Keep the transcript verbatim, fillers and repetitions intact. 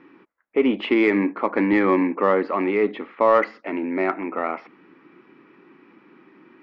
Hedychium coccineum grows on the edge of forests and in mountain grass.